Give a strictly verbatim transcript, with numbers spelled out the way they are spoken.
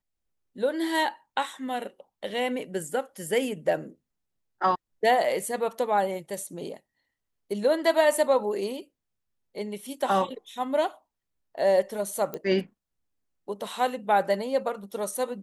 لونها احمر غامق بالظبط زي الدم. اه. ده سبب طبعا التسميه. اللون ده بقى سببه ايه؟ ان في اه. طحالب حمراء آه، اترسبت، اوكي. وطحالب معدنيه برضو اترسبت